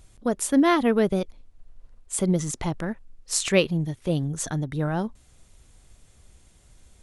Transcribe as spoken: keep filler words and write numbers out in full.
"What's the matter with it?" said Missus Pepper, straightening the things on the bureau.